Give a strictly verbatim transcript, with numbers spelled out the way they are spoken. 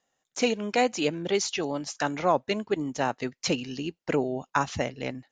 Teyrnged i Emrys Jones gan Robin Gwyndaf yw Teulu Bro a Thelyn.